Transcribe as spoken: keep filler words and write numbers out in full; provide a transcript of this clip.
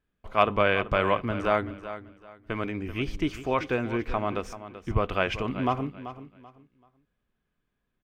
gerade bei, bei Rodman sagen, wenn man ihn richtig vorstellen will, kann man das über drei Stunden machen.